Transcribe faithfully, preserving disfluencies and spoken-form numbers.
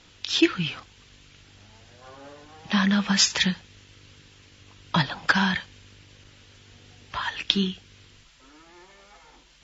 के हो यो? नाना वस्त्र, अलंकार, पालकी,